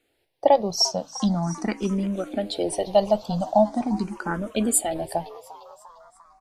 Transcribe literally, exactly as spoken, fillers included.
Tradusse, inoltre, in lingua francese dal latino opere di Lucano e di Seneca.